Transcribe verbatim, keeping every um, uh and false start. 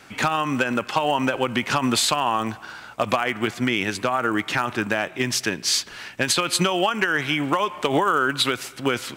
become then the poem that would become the song, Abide With Me. His daughter recounted that instance. And so it's no wonder he wrote the words with, with